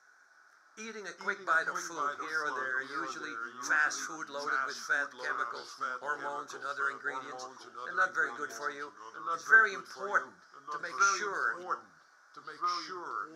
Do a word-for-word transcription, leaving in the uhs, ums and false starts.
Eating a quick Eating bite a quick of food bite here or there, here usually, or there, fast usually food loaded fast with fat loaded chemicals, fat hormones, and other ingredients, and, other and not very good for you. It's very important to make sure to make sure